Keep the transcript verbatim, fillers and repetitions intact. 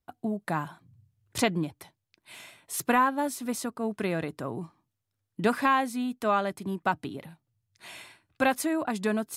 U K. Předmět. Zpráva s vysokou prioritou. Dochází toaletní papír. Pracuju až do noci